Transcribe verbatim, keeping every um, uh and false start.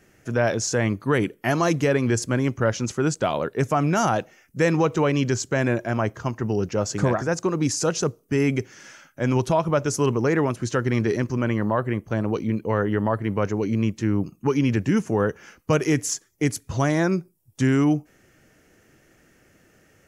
for that is saying, great, am I getting this many impressions for this dollar? If I'm not, then what do I need to spend, and am I comfortable adjusting Correct. that? Because that's going to be such a big, and we'll talk about this a little bit later once we start getting into implementing your marketing plan and what you, or your marketing budget, what you need to, what you need to do for it. But it's, it's plan, do,